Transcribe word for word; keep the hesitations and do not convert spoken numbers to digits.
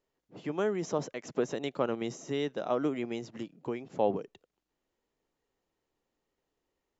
human resource experts and economists say the outlook remains bleak going forward